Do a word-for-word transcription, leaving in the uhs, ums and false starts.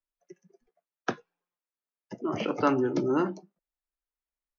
Ahşaptan diyorum buna.